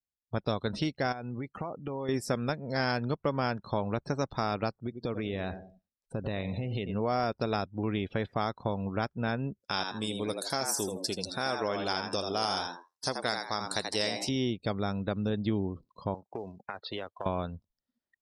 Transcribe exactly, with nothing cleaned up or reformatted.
มาต่อกันที่การวิเคราะห์โดยสำนักงานงบประมาณของรัฐสภารัฐวิกตอเรียแสดงให้เห็นว่าตลาดบุหรี่ไฟฟ้าของรัฐนั้นอาจมีมูลค่าสูงถึงห้าร้อยล้านดอลลาร์ท่ามกลางความขัดแย้งที่กำลังดำเนินอยู่ของกลุ่มอาชญากร